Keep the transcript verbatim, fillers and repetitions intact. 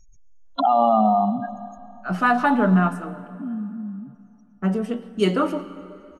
啊，呃，five hundred miles away，嗯嗯，那就是也都是